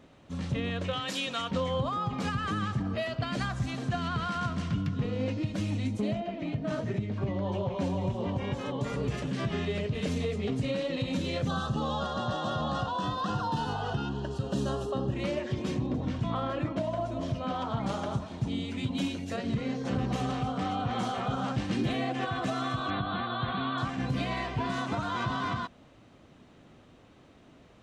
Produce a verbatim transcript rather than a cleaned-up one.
Это ненадолго, это навсегда. Лебеди летели над рекой, лебеди метели небогой. Сустав по-прежнему, а любовь ушла, и винить-ка некого, некого, некого.